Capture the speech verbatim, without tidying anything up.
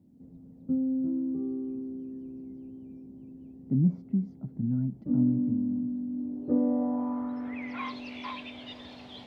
The mysteries of the night are revealed.